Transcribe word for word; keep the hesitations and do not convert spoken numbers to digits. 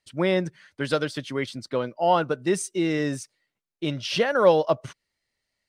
wind. There's other situations going on, but this is in general a